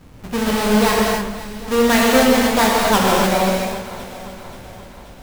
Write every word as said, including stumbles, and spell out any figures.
กินนมยังรู้ไหมเรื่องนั้นการขับรถ